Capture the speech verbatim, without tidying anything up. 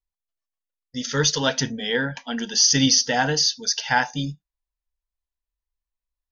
The first elected mayor under the city's status was Kathy